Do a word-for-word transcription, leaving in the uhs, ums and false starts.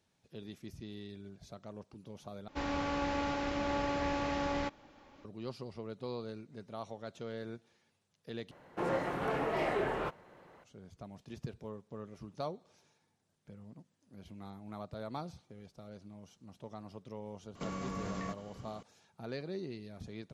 es difícil sacar los puntos adelante. Orgulloso sobre todo del, del trabajo que ha hecho el, el equipo. Pues estamos tristes por, por el resultado, pero bueno, es una, una batalla más, que esta vez nos, nos toca a nosotros estar tristes, a Zaragoza alegre y a seguir.